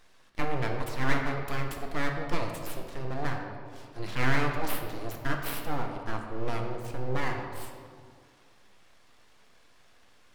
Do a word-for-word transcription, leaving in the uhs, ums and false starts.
And remember to write them down to the garden gate to seek them alone, and Harry is listening to his backstory of Men from Mars.